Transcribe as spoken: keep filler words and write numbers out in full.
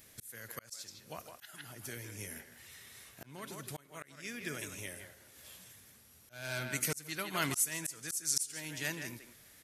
Fair question. What am I doing here? And more to the point, what are you doing here? Uh, because if you don't mind me saying so, this is a strange ending